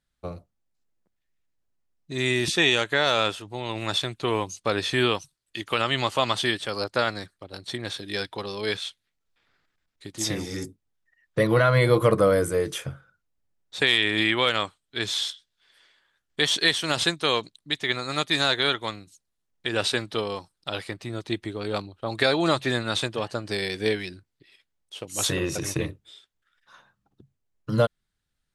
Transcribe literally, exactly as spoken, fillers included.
Ah, Y sí, acá supongo un acento parecido y con la misma fama, sí, de charlatanes. Para el cine sería el cordobés, que tiene sí, un... sí. Tengo un amigo cordobés, de hecho. Sí, y bueno, es, es, es un acento, viste, que no, no tiene nada que ver con el acento argentino típico, digamos. Aunque algunos tienen un acento bastante débil, son Sí, básicamente sí, sí. argentinos. No,